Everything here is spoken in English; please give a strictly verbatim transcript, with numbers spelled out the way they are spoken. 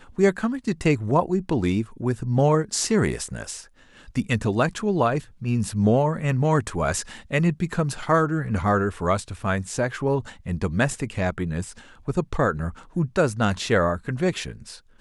we are coming to take what we believe with more seriousness. The intellectual life means more and more to us, and it becomes harder and harder for us to find sexual and domestic happiness with a partner who does not share our convictions.